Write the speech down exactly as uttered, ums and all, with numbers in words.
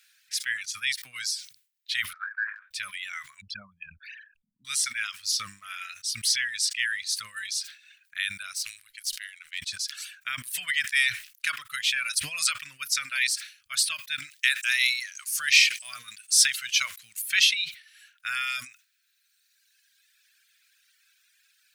experience. So these boys, Jeepers, they know how to tell a yarn. I'm telling you. Listen out for some uh, some serious, scary stories and uh, some wicked spirit adventures. Um, before we get there, a couple of quick shout-outs. While I was up on the Whitsundays, I stopped in at a Fresh Island seafood shop called Fishy. Um,